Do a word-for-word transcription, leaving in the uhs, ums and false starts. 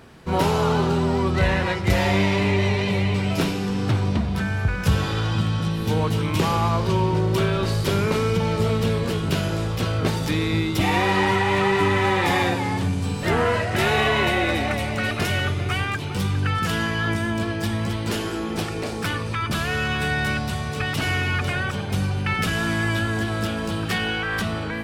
More than a game, for tomorrow will soon be yesterday.